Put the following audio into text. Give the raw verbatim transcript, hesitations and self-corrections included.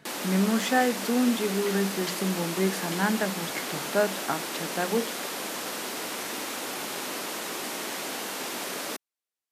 Мемушай зүүн жигүүрээс ирсэн бөмбөгийг санаандаа хүртэл тогтоож авч чадаагүй ч